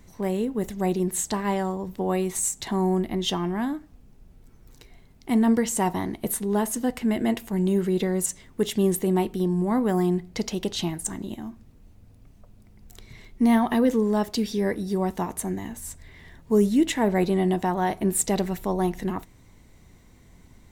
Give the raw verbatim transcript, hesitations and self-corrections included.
play with writing style, voice, tone, and genre. And number seven, it's less of a commitment for new readers, which means they might be more willing to take a chance on you. Now, I would love to hear your thoughts on this. Will you try writing a novella instead of a full-length novel?